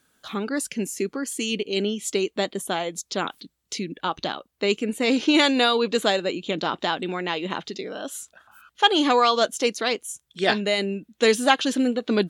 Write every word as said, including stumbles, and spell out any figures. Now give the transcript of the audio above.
Congress can supersede any state that decides to not to opt out. They can say, yeah, no, we've decided that you can't opt out anymore. Now you have to do this. Funny how we're all about states' rights. Yeah. And then there's actually something that the